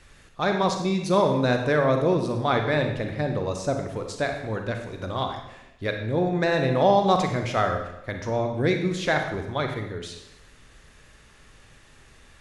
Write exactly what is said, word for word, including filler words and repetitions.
I must needs own that there are those of my band can handle a seven-foot staff more deftly than I, yet no man in all Nottinghamshire can draw a grey goose shaft with my fingers.